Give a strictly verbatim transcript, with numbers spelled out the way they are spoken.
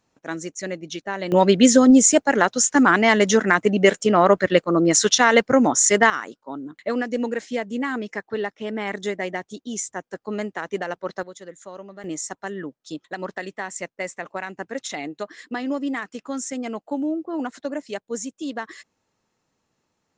Transizione digitale e nuovi bisogni si è parlato stamane alle giornate di Bertinoro per l'economia sociale promosse da Icon. È una demografia dinamica quella che emerge dai dati Istat commentati dalla portavoce del forum Vanessa Pallucchi. La mortalità si attesta al quaranta per cento, ma i nuovi nati consegnano comunque una fotografia positiva.